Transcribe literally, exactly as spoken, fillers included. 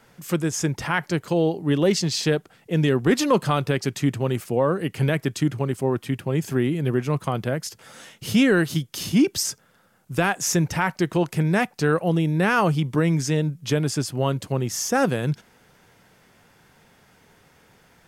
for the syntactical relationship in the original context of two twenty-four, it connected two twenty-four with two twenty-three in the original context. Here, he keeps that syntactical connector, only now he brings in Genesis one twenty-seven.